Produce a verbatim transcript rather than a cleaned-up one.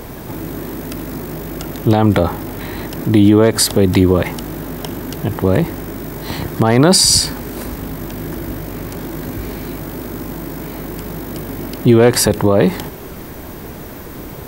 lambda dux by dy at y minus ux at y